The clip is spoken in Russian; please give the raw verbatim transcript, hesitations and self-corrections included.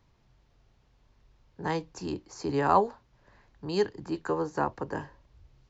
найти сериал мир дикого запада